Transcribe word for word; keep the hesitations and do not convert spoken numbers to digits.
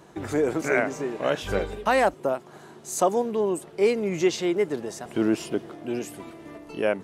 Kılıyorum sevgili seyirciler. Baş ver. Hayatta savunduğunuz en yüce şey nedir desem? Dürüstlük. Dürüstlük. Yani